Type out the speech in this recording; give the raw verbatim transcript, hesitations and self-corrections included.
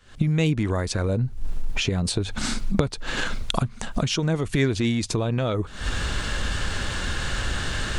"You may be right, Ellen," she answered, "but I, I shall never feel at ease till I know."